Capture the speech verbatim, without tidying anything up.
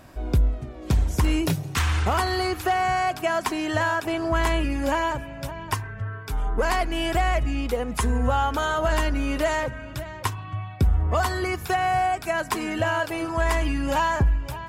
See, only fake girls be loving when you have. When you ready, them two armor when you ready. Only fake girls be loving when you have.